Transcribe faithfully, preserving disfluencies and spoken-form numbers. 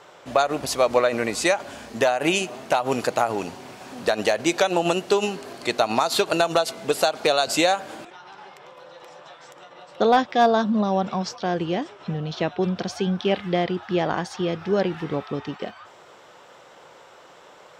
Baru sepak bola Indonesia dari tahun ke tahun. Dan jadikan momentum kita masuk enam belas besar Piala Asia. Setelah kalah melawan Australia, Indonesia pun tersingkir dari Piala Asia dua ribu dua puluh tiga.